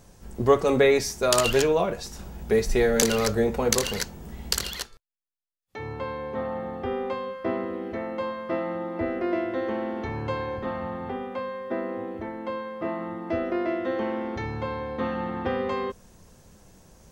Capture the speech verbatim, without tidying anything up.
Brooklyn-based uh, visual artist, based here in uh, Greenpoint, Brooklyn.